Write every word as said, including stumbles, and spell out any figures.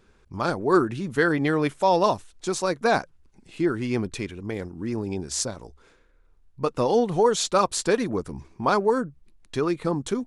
My word, he very nearly fall off, just like that. Here he imitated a man reeling in his saddle. But the old horse stopped steady with him, my word, till he come to.